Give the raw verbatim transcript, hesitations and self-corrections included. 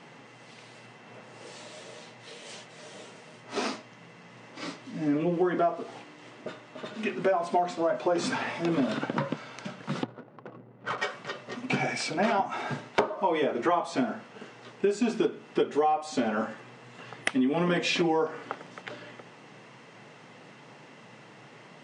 And we'll worry about the get the balance marks in the right place in a minute. Okay, so now, oh yeah, the drop center. This is the, the drop center, and you want to make sure